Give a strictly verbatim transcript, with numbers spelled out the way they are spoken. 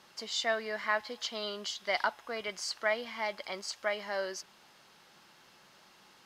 to show you how to change the upgraded spray head and spray hose.